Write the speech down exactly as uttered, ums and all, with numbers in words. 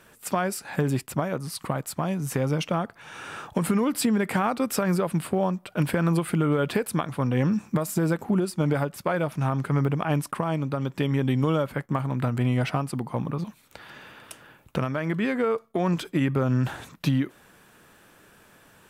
zwei ist Hellsicht zwei, also Scry zwei, sehr, sehr stark. Und für null ziehen wir eine Karte, zeigen sie auf dem Vor- und entfernen so viele Loyalitätsmarken von dem, was sehr, sehr cool ist. Wenn wir halt zwei davon haben, können wir mit dem einen scryen und dann mit dem hier den Nuller-Effekt machen, um dann weniger Schaden zu bekommen oder so. Dann haben wir ein Gebirge und eben die